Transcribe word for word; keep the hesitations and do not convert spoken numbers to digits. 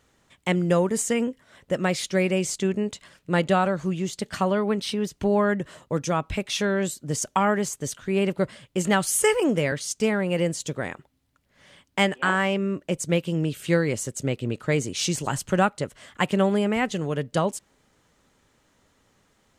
am noticing that my straight A student, my daughter who used to color when she was bored or draw pictures, this artist, this creative girl, is now sitting there staring at Instagram. And yeah. I'm, it's making me furious. It's making me crazy. She's less productive. I can only imagine what adults